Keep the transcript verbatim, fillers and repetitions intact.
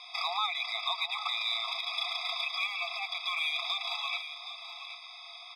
Ну, маленькая, но-ка не ближе. Это реально та, которая выполнена.